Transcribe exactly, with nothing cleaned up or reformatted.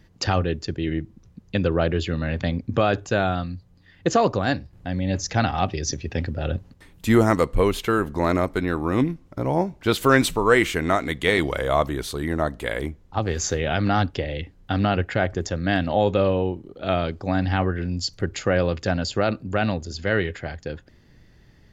touted to be in the writer's room or anything. But um, it's all Glenn. I mean, it's kind of obvious if you think about it. Do you have a poster of Glenn up in your room at all? Just for inspiration, not in a gay way, obviously. You're not gay. Obviously, I'm not gay. I'm not attracted to men, although uh, Glenn Howerton's portrayal of Dennis Re- Reynolds is very attractive.